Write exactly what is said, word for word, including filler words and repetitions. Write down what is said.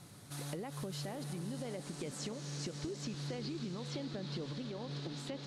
l'accrochage d'une nouvelle application, surtout s'il s'agit d'une ancienne peinture brillante aux sept